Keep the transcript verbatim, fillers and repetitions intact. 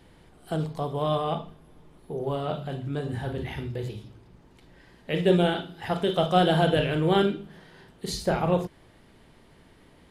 القضاء والمذهب الحنبلي. عندما حقيقة قال هذا العنوان استعرضت